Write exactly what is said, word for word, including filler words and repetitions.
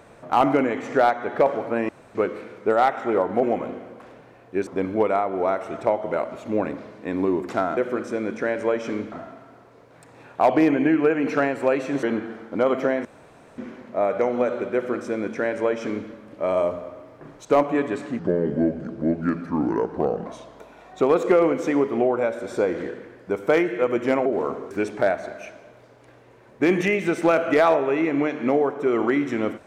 I'm going to extract a couple things, but there actually are more women is than what I will actually talk about this morning in lieu of time. Difference in the translation. I'll be in the New Living Translation. In another translation, uh, don't let the difference in the translation uh, stump you. Just keep on. We'll, we'll get through it, I promise. So let's go and see what the Lord has to say here. The faith of a gentle this passage. Then Jesus left Galilee and went north to the region of